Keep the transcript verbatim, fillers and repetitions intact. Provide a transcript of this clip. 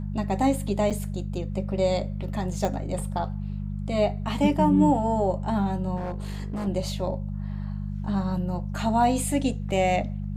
なんか大好き大好きって言ってくれる感じじゃないですか。であれがもうあのなんでしょうあの可愛すぎて